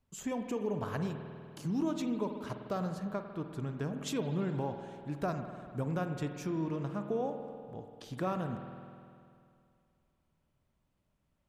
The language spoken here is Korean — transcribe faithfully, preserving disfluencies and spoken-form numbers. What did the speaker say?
수용 쪽으로 많이 기울어진 것 같다는 생각도 드는데, 혹시 오늘 뭐 일단 명단 제출은 하고 뭐 기간은